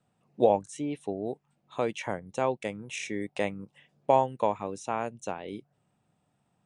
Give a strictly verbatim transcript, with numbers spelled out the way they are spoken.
黃師傅去長洲警署徑幫個後生仔